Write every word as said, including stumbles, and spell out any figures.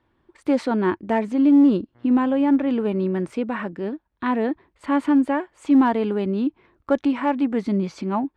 स्टेशना दार्जिलिंनि Himalayan रेलवेनि मोनसे बाहागो आरो सा-सानजा सीमा रेलवेनि कटिहार डिवीजननि सिङाव